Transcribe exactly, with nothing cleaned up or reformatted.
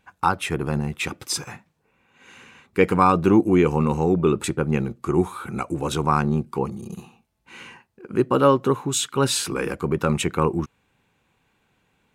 a červené čapce. Ke kvádru u jeho nohou byl připevněn kruh na uvazování koní. Vypadal trochu sklesle, jako by tam čekal už